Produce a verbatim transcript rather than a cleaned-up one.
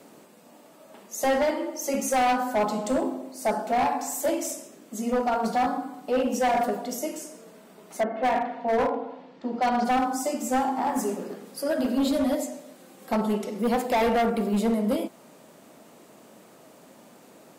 seven, six are forty-two, subtract six, zero comes down, eight are fifty-six, subtract four, two comes down, six are and zero. So the division is completed. We have carried out division in the